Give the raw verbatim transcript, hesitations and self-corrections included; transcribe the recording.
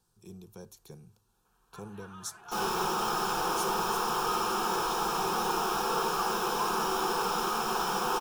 in the Vatican condemns